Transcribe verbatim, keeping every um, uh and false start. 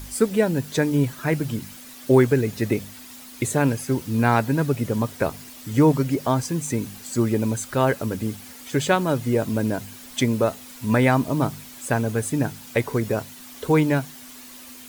ꯁꯨꯛ ꯌꯥꯝꯅ ꯆꯪꯏ ꯍꯥꯏꯕꯒꯤ ꯑꯣꯏꯕ ꯂꯩꯖꯗꯦ꯫ ꯏꯁꯥꯅꯁꯨ ꯅꯥꯗꯅꯕꯒꯤꯗꯃꯛꯇ ꯌꯣꯒꯒꯤ ꯑꯥꯁꯟꯁꯤꯡ, ꯁꯨꯔꯌ ꯅꯃꯁꯀꯥꯔ ꯑꯃꯗꯤ ꯁꯨꯁꯥꯃꯥ ꯚꯤꯌꯥꯃꯅ ꯆꯤꯡꯕ ꯃꯌꯥꯝ ꯑꯃ ꯁꯥꯟꯅꯕꯁꯤꯅ ꯑꯩꯈꯣꯏꯗ ꯊꯣꯏꯅ